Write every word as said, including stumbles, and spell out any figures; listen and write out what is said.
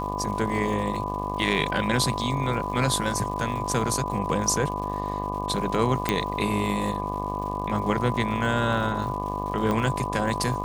Siento que, que al menos aquí no, no las suelen ser tan sabrosas como pueden ser. Sobre todo porque eh, me acuerdo que en una probé unas que estaban hechas